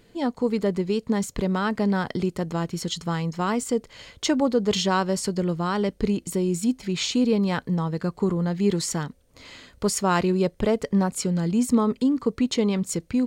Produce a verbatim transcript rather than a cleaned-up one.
covida devetnajst premagana leta dva tisoč dvaindvajset, če bodo države sodelovale pri zajezitvi širjenja novega koronavirusa. Posvaril je pred nacionalizmom in kopičenjem cepiv